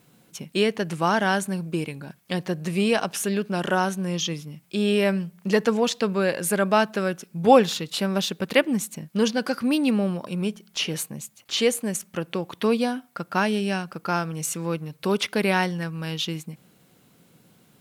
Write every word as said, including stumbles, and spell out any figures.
И это два разных берега. Это две абсолютно разные жизни. И для того, чтобы зарабатывать больше, чем ваши потребности, нужно как минимум иметь честность. Честность про то, кто я, какая я, какая у меня сегодня точка реальная в моей жизни.